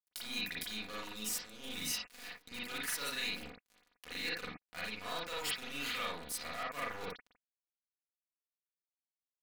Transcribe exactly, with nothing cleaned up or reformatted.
такие, какие бы вам ни снились, не только со зрением. При этом они мало того, что не жалуются, а наоборот